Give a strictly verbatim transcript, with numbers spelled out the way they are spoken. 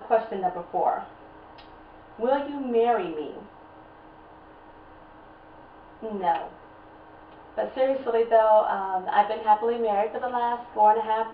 Question number four. Will you marry me? No. But seriously though, um, I've been happily married for the last four and a half